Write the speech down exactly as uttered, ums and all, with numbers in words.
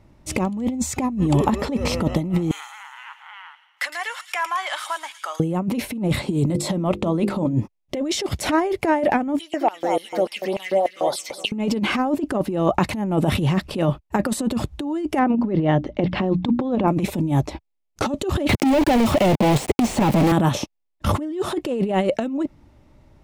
Sgamwyr yn sgamio a clicio den fu. Cymerwch gamau ychwanegol i amddiffyn eich hun y tymor dolig hwn. Dewiswch tair gair anodd i ddyfalu fel cyfrif e-bost i wneud yn hawdd i gofio ac yn anoddach i hacio, a gosodwch dwy gam gwiriad er cael dwbl yr amddiffyniad. Codwch eich diogelwch e-bost i safon arall. Chwiliwch y geiriau ymwybyddiaeth